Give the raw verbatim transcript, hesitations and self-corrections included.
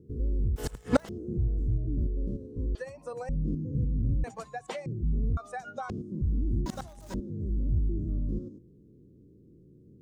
James a lame, but that's game. I'm